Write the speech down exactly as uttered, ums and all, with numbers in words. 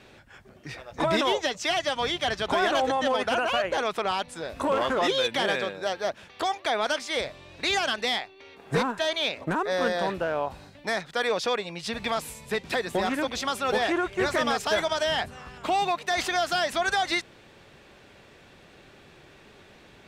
ビビンじゃん、違うじゃん、もういいからちょっとやらせて。もうなんだろうその圧。いいからちょっと、今回私リーダーなんで絶対に何分飛んだよね、ふたりを勝利に導きます。絶対ですね、約束しますので皆様最後まで乞うご期待してください。それでは実